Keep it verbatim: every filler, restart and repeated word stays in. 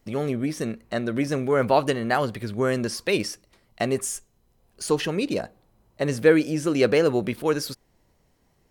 The only reason, and the reason we're involved in it now is because we're in the space, and it's social media, and it's very easily available. Before this was